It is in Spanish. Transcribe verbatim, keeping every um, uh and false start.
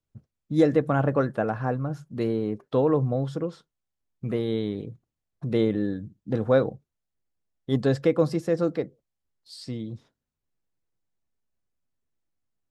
Y él te pone a recolectar las almas de todos los monstruos de, del, del juego. Y entonces, ¿qué consiste eso? Que sí,